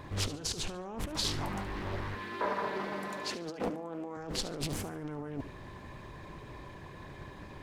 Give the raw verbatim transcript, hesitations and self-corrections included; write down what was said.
So this is her office. Seems like more and more outsiders are finding their way in.